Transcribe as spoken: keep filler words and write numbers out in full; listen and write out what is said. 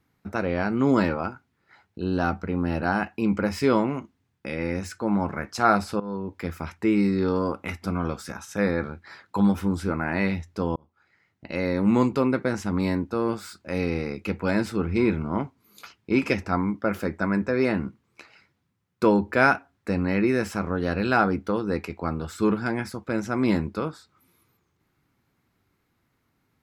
tarea nueva, la primera impresión es como rechazo, qué fastidio, esto no lo sé hacer, cómo funciona esto, eh, un montón de pensamientos eh, que pueden surgir, ¿no? Y que están perfectamente bien. Toca tener y desarrollar el hábito de que cuando surjan esos pensamientos,